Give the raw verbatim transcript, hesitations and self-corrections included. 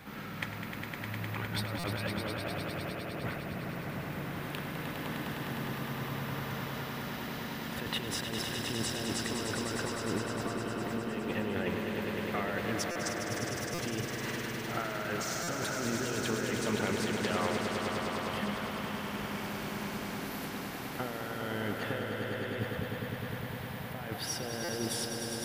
fifteen cents, fifteen cents, come on, come on, come on, anything. Our inspection, uh, sometimes you know it's rigged, sometimes you don't. Okay, five cents.